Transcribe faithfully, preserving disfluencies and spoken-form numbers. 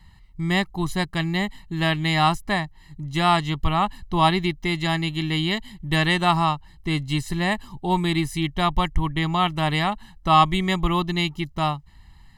में कुसै कन्नै लड़ने आस्तै ज्हाजै परा तोआरी दित्ते जाने गी लेइयै डरे दा हा ते जिसलै ओह् मेरी सीटा पर ठुड्डे मारदा रेहा तां बी में बरोध नेईं कीता।